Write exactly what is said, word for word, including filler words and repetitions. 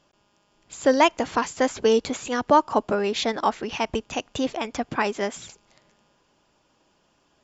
Select The fastest Way to Singapore Corporation of Rehabilitative Enterprises